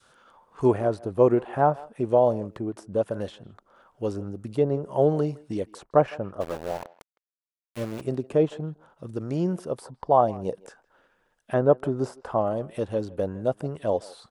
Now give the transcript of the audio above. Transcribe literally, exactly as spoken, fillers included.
who has devoted half a volume to its definition, was in the beginning only the expression of a want, and the indication of the means of supplying it, and up to this time it has been nothing else.